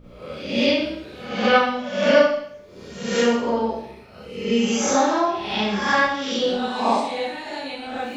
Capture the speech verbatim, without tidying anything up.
In Yogyakarta, Wibisono and Tan Kheam Hock.